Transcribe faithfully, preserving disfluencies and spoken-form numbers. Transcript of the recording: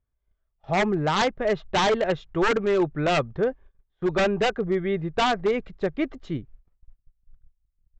हम लाइफस्टाइल स्टोरमे उपलब्ध सुगंधक विविधता देखि चकित छी।